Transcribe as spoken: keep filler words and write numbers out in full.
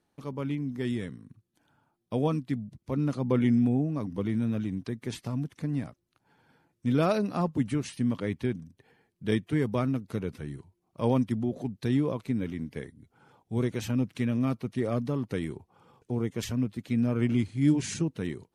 nakabalin gayem. Awan ti pan nakabalin mo, agbalin na nalintag, kastamot kanyak. Nilaang Apo Diyos ti makaited, daytoy abanag kada tayo. Awan ti bukod tayo akin nalintag. Ure kasanot kinangato ti adal tayo. Ure kasanot ti kinarelihiyoso tayo.